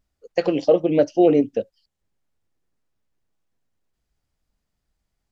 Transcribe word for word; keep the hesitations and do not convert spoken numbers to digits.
تاكل الخروف المدفون انت.